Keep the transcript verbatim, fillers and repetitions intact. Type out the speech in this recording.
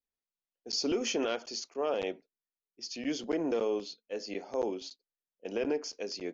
The solution I've described is to use Windows as your host and Linux as your